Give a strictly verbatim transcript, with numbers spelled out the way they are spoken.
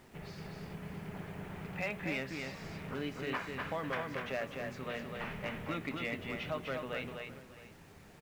Pancreas releases hormones such as insulin and glucagon, which help regulate